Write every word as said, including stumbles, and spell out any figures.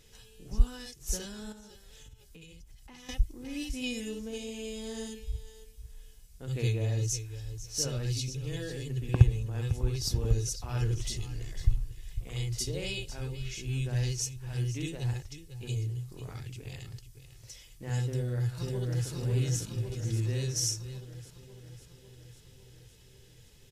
What's up? It's App Review Man. Okay, guys. So as you can hear in the beginning, my voice was auto-tuned there. And today I will show you guys how to do that in GarageBand. Now there are a couple of different ways that you can do this.